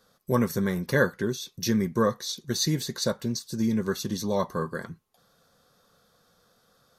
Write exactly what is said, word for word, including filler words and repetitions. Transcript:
One of the main characters, Jimmy Brooks, receives acceptance to the university's law program.